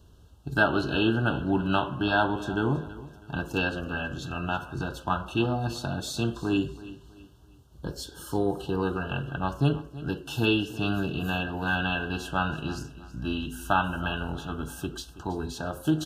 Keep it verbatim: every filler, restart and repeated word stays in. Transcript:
If that was even, it would not be able to do it, and a thousand grams is not enough because that's one kilo, so simply it's four kilograms. And I think the key thing that you need to learn out of this one is the fundamentals of a fixed pulley. So a fixed